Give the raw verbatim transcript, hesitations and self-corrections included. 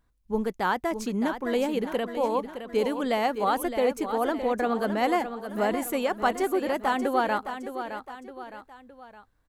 உங்க தாத்தா சின்ன புள்ளையா இருக்கறப்போ, தெருவுல வாச தெளிச்சு கோலம் போடுறவங்க மேல வரிசையா பச்சை குதிரை தாண்டுவாராம்.